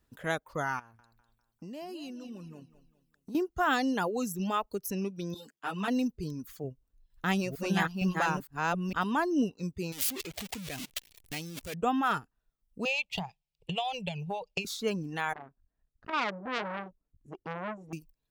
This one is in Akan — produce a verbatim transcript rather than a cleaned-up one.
nkrakra. Na eyi no mu no, nyimpa na wozi mu akote no bi nyi aman mpanyimfo. Ahemfo ya ahemba aman mu mpanyimfo ekukudam. Na nyimpadɔm a woetwa London ho ehyia nyinara. Ka bo no ze ewizi